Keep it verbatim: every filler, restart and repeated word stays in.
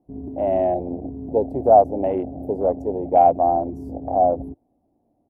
And the two thousand eight physical activity guidelines have